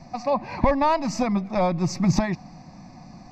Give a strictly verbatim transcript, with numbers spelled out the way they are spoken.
or non-dispensation.